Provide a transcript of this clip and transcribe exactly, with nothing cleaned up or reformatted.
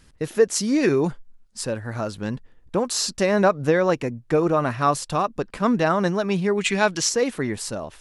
"If it's you," said her husband, "don't stand up there like a goat on a housetop, but come down and let me hear what you have to say for yourself."